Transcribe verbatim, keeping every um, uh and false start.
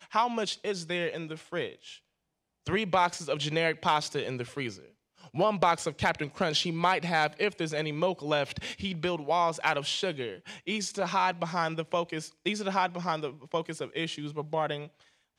How much is there in the fridge? Three boxes of generic pasta in the freezer. One box of Captain Crunch he might have if there's any milk left. He'd build walls out of sugar, easy to hide behind the focus, easy to hide behind the focus of issues, bombarding